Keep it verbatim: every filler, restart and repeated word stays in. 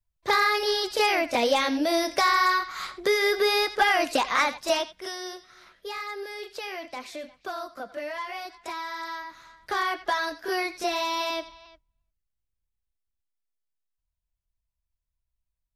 파니체르자 야무가 부부벌자 아체크 야무체르다 슈퍼코프라레타 칼빵쿨제